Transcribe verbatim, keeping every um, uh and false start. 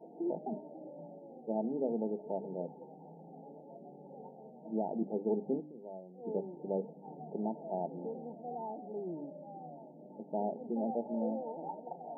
Wir haben nie darüber gesprochen gehabt. Ja, die Person finden sollen, die das vielleicht gemacht haben. Es war, es ging einfach nur